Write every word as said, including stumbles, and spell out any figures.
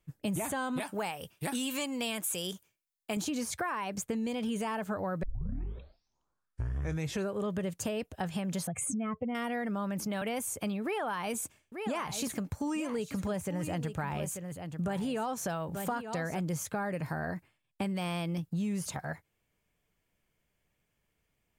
in yeah, some yeah, way, yeah. even Nancy. And she describes the minute he's out of her orbit. And they show that little bit of tape of him just like snapping at her at a moment's notice. And you realize, realize yeah, she's completely yeah, she's complicit, completely in this enterprise, in this enterprise. But he also but fucked he also- her and discarded her and then used her.